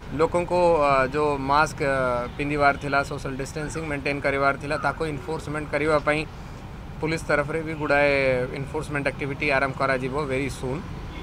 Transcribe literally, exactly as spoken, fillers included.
लोकों को जो मास्क पिंधिबार थिला सोशल डिस्टेंसिंग मेंटेन करिवार थिला ताको इनफोर्समेंट करिवा पई पुलिस तरफ रे भी गुड़ाए इनफोर्समेंट एक्टिविटी आरंभ करा जिवो वेरी सून।